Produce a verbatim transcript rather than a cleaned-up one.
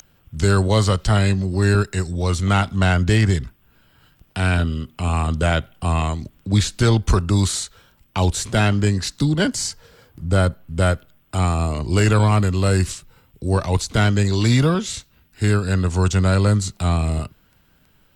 there was a time where it was not mandated, and uh, that um, we still produce outstanding students that that uh, later on in life were outstanding leaders here in the Virgin Islands. Uh,